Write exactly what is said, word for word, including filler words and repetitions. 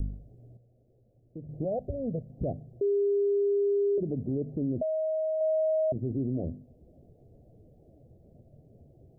It's dropping the check. Bit of a glitch in the. This is even more.